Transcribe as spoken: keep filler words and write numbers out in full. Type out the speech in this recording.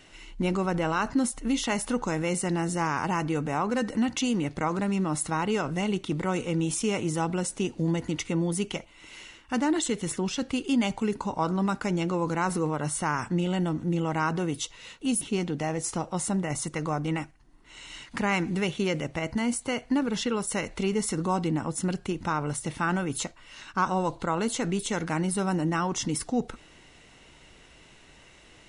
Njegova delatnost višestruko je vezana za Radio Beograd, na čijim je programima ostvario veliki broj emisija iz oblasti umetničke muzike. A danas ćete slušati i nekoliko odlomaka njegovog razgovora sa Milenom Miloradović iz hiljadu devetsto osamdesete. godine. Krajem dve hiljade petnaeste. navršilo se trideset godina od smrti Pavla Stefanovića, a ovog proleća biće organizovan naučni skup